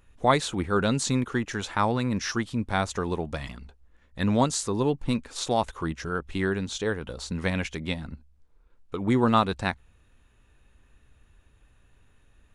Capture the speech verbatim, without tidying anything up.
Twice we heard unseen creatures howling and shrieking past our little band, and once the little pink sloth creature appeared and stared at us and vanished again. But we were not attacked.